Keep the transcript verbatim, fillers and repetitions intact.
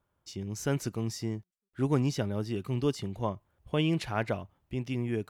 行三次更新。如果你想了解更多情况，欢迎查找并订阅